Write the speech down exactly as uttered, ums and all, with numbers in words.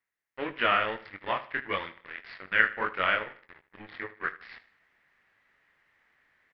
O Giles, you've lost your dwelling place, and therefore, Giles, you'll lose your grace.